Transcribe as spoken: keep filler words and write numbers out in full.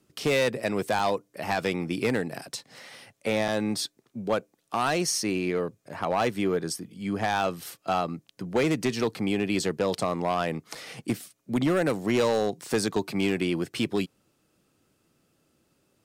kid and without having the internet. And what I see, or how I view it, is that you have um, the way that digital communities are built online. If when you're in a real physical community with people